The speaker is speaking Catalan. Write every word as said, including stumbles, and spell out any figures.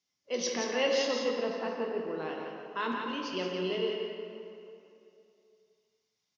Els carrers són de traçat irregular, amplis i amb fileres de carrers.